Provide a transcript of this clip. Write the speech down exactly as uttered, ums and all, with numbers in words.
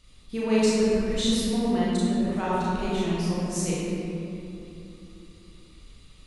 He waits the propitious moment with the craft patience of the sick.